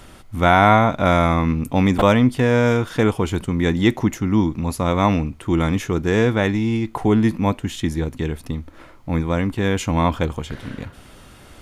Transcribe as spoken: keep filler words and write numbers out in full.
و امیدواریم که خیلی خوشتون بیاد. یه کوچولو مصاحبهمون طولانی شده ولی کلی ما توش چیز یاد گرفتیم. امیدواریم که شما هم خیلی خوشتون بیاد.